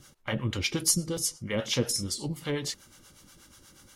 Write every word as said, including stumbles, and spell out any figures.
Ein unterstützendes, wertschätzendes Umfeld